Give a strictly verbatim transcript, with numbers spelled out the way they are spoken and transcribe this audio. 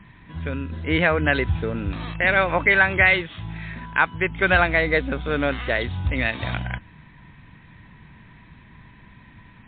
Sun, ihaw na litson. Pero okay lang guys. Update ko na lang kayo guys sa sunod guys. Tingnan nyo.